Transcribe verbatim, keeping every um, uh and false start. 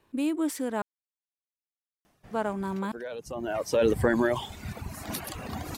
बे बोसोराव बाराव नामा?